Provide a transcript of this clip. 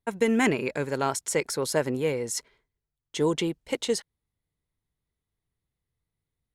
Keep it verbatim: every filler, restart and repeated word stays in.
have been many over the last six or seven years. Georgie pitches